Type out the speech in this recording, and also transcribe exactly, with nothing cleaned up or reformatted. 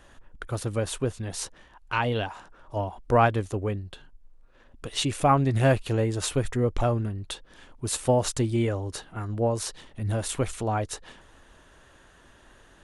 because of her swiftness, Ayla, or Bride of the Wind. But she found in Hercules a swifter opponent, was forced to yield, and was, in her swift flight,